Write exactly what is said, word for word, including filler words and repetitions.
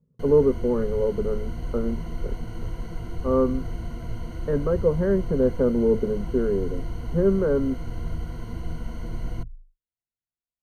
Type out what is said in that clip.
a little bit boring, a little bit un uninteresting. Um, and Michael Harrington I found a little bit infuriating. Him and